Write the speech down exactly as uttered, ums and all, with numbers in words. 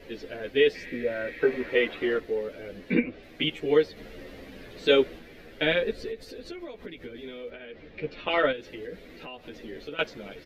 Is uh, this the uh, preview page here for um, Beach Wars? So uh, it's, it's it's overall pretty good. You know, uh, Katara is here, Toph is here, so that's nice.